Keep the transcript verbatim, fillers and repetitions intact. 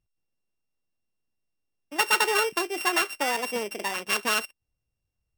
What's up, everyone? Thank you so much for listening to the Valentine Talk.